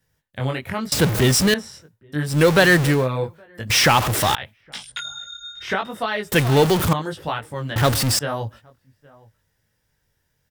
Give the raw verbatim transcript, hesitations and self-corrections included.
And when it comes to business, there's no better duo than Shopify. Shopify is the global commerce platform that helps you sell